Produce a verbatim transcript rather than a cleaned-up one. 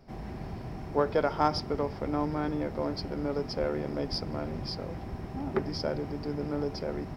work at a hospital for no money or go into the military and make some money. So we decided to do the military.